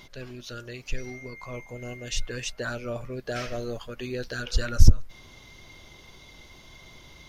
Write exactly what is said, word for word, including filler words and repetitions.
روزانه‌ای که او با کارکنانش داشت، در راهرو، در غذاخوری یا در جلسات